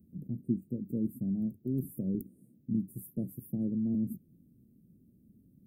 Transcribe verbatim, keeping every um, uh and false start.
package.json, I also need to specify the minus